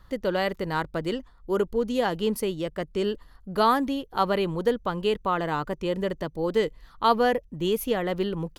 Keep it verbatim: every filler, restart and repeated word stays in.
ஆயிரத்து தொள்ளாயிரத்து நாற்பதில் ஒரு புதிய அகிம்சை இயக்கத்தில் காந்தி அவரை முதல் பங்கேற்பாளராகத் தேர்ந்தெடுத்தபோது அவர் தேசிய அளவில் முக்கிய.